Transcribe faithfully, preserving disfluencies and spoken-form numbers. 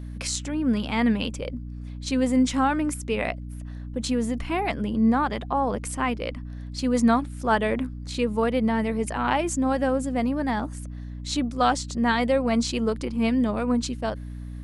extremely animated. She was in charming spirits, but she was apparently not at all excited. She was not fluttered. She avoided neither his eyes nor those of anyone else. She blushed neither when she looked at him nor when she felt